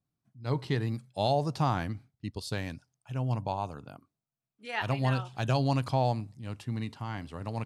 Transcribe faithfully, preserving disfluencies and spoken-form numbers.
no kidding, all the time, people saying, I don't want to bother them. Yeah, I don't want to, I don't want to call them, you know, too many times, or I don't want